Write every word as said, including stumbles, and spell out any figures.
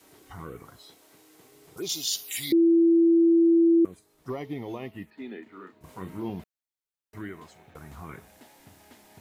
paradise. This is key. Dragging a lanky teenager in the front room. Three of us were getting high.